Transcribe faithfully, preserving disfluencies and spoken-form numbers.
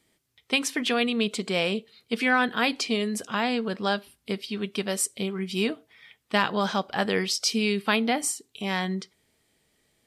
Thanks for joining me today. If you're on iTunes, I would love if you would give us a review. That will help others to find us and